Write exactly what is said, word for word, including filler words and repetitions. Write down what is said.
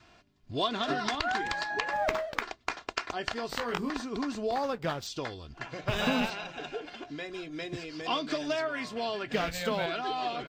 one hundred monkeys. I feel sorry. Whose whose wallet got stolen? many, many, many. Uncle Larry's wallet got stolen. Oh,